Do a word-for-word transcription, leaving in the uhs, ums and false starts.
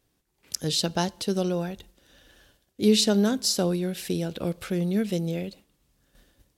A Shabbat to the Lord. You shall not sow your field or prune your vineyard.